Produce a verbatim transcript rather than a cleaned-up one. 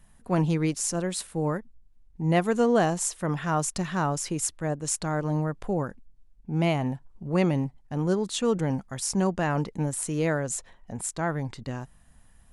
When he reached Sutter's Fort, nevertheless, from house to house he spread the startling report. Men, women, and little children are snowbound in the Sierras and starving to death.